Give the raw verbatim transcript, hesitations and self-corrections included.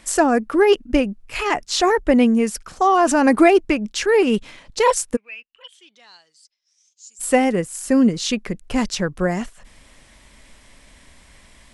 saw a great big cat sharpening his claws on a great big tree, just the way Pussy does, she said as soon as she could catch her breath.